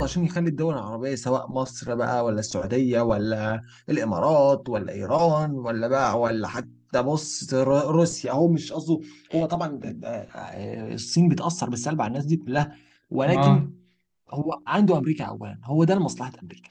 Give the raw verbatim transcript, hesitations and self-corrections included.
عشان يخلي الدول العربية سواء مصر بقى ولا السعودية ولا الإمارات ولا إيران ولا بقى ولا حتى بص ر- روسيا، هو مش قصده. هو طبعا آه، الصين بتأثر بالسلب على الناس دي كلها، اه ولكن هو عنده أمريكا أولا، هو ده لمصلحة أمريكا.